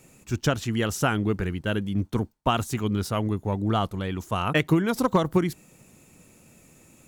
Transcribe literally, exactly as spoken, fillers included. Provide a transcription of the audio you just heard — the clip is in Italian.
ciucciarci via il sangue per evitare di intrupparsi con del sangue coagulato, lei lo fa. Ecco, il nostro corpo risponde